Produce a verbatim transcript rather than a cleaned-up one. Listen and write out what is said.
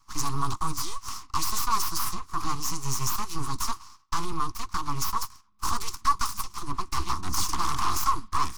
plus allemande Audi, elles se sont associées pour réaliser des essais d'une voiture alimentée par de l'essence produite en partie par des bactéries. C'est super intéressant. Ouais.